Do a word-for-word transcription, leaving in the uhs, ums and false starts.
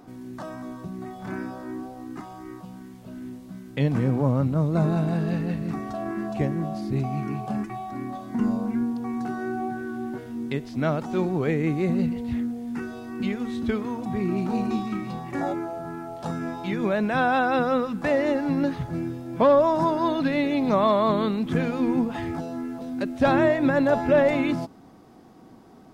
Anyone alive can see it's not the way it used to be. You and I've been holding on to a time and a place